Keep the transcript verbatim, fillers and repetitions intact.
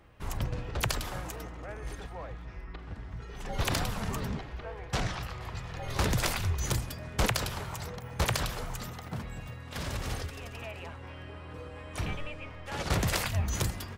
Ready to deploy.